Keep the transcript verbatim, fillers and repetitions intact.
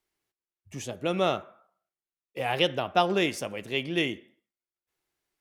Tout simplement. Et arrête d'en parler, ça va être réglé.